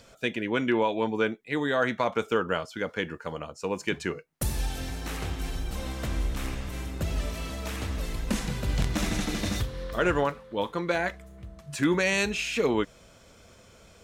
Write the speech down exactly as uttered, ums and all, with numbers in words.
thinking he wouldn't do well at Wimbledon. Here we are. He popped a third round. So we got Pedro coming on. So let's get to it. All right, everyone. Welcome back. Two-man show.